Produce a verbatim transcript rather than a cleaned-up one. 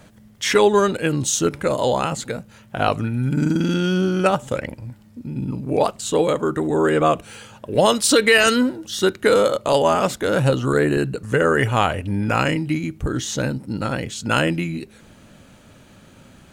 Children in Sitka, Alaska have nothing whatsoever to worry about. Once again, Sitka, Alaska has rated very high, ninety percent nice. ninety